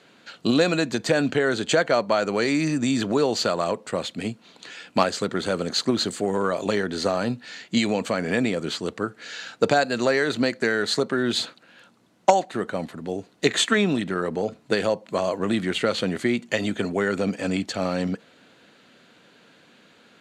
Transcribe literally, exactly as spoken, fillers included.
Limited to ten pairs at checkout, by the way. These will sell out, trust me. My slippers have an exclusive for uh, layer design. You won't find in any other slipper. The patented layers make their slippers ultra comfortable, extremely durable. They help uh, relieve your stress on your feet, and you can wear them anytime,